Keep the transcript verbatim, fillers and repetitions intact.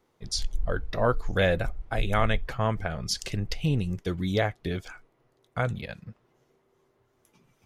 are dark red ionic compounds containing the reactive anion.